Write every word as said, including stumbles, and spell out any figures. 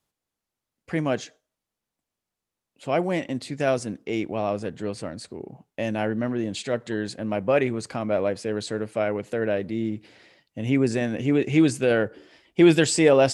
pretty much. So I went in two thousand eight while I was at drill sergeant school. And I remember the instructors and my buddy who was combat lifesaver certified with third I D. And he was in, he was, he was their, he was their C L S